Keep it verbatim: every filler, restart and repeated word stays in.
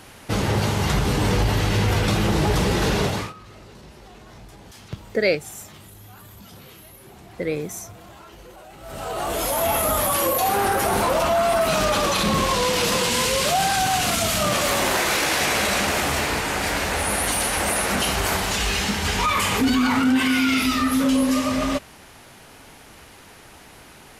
Tres. Tres.